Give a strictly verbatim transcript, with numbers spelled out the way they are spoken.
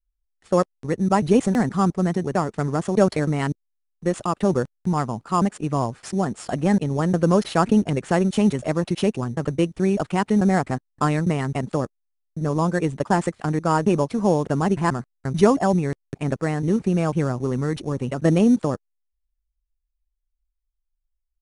Thor, written by Jason Aaron, complemented with art from Russell Doterman. This October, Marvel Comics evolves once again in one of the most shocking and exciting changes ever to shake one of the big three of Captain America, Iron Man and Thor. No longer is the classic Thunder God able to hold the mighty hammer from Joe Elmire, and a brand new female hero will emerge worthy of the name Thor.